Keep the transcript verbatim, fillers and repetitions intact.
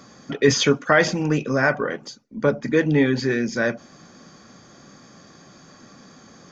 is surprisingly elaborate, but the good news is I've